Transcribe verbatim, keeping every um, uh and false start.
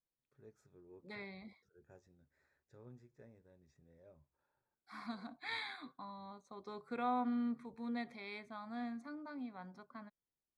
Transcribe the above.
플렉스블 워킹 네. 를 가지는 좋은 직장에 다니시네요. 어 저도 그런 부분에 대해서는 상당히 만족하는